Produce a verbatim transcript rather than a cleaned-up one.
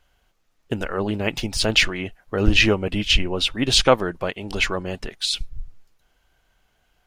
In the early nineteenth century, Religio Medici was rediscovered by English Romantics.